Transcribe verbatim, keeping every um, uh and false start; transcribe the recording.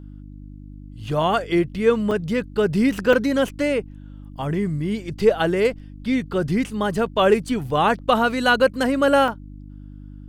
या ए.टी.एम.मध्ये कधीच गर्दी नसते आणि मी इथे आले की कधीच माझ्या पाळीची वाट पाहावी लागत नाही मला.